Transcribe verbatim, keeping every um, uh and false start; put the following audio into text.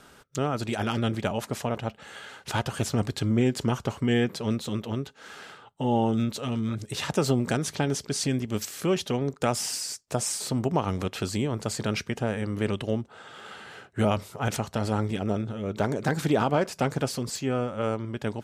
ne, also die alle anderen wieder aufgefordert hat, fahrt doch jetzt mal bitte mit, macht doch mit und, und, und. Und ähm, ich hatte so ein ganz kleines bisschen die Befürchtung, dass das zum Bumerang wird für sie und dass sie dann später im Velodrom ja einfach da sagen die anderen, äh, danke, danke für die Arbeit, danke, dass du uns hier äh, mit der Gruppe